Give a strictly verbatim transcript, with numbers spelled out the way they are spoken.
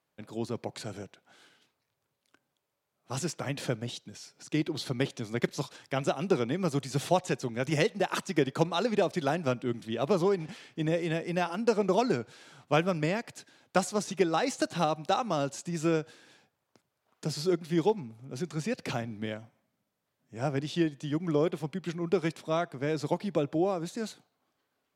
ein großer Boxer wird. Was ist dein Vermächtnis? Es geht ums Vermächtnis. Und da gibt es noch ganz andere, ne? Immer so diese Fortsetzungen. Ja? Die Helden der achtziger, die kommen alle wieder auf die Leinwand irgendwie, aber so in, in, einer, in, einer, in einer anderen Rolle. Weil man merkt, das, was sie geleistet haben damals, diese, das ist irgendwie rum. Das interessiert keinen mehr. Ja, wenn ich hier die jungen Leute vom biblischen Unterricht frage, wer ist Rocky Balboa, wisst ihr es?